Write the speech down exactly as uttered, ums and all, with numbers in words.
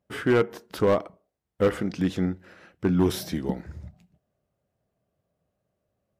führt zur öffentlichen Belustigung.